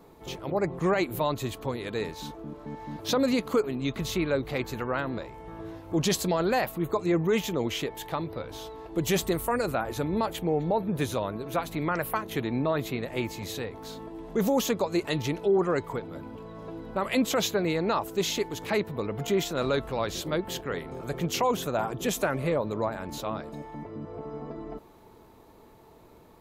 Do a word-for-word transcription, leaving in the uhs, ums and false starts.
And what a great vantage point it is. Some of the equipment you can see located around me. Well, just to my left, we've got the original ship's compass, but just in front of that is a much more modern design that was actually manufactured in nineteen eighty-six. We've also got the engine order equipment. Now, interestingly enough, this ship was capable of producing a localized smoke screen. The controls for that are just down here on the right-hand side.